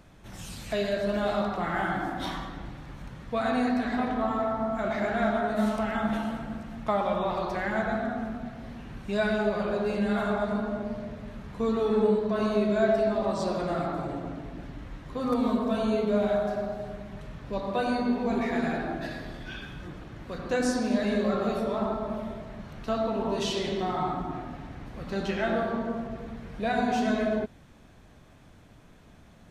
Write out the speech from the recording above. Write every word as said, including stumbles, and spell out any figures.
أي أثناء الطعام، وأن يتحرى الحلال من الطعام. قال الله تعالى: يا أيها الذين آمنوا كلوا من طيبات ما رزقناكم. كلوا من طيبات، والطيب هو الحلال. والتسمية أيها الإخوة تطرد الشيطان وتجعله لا يشارك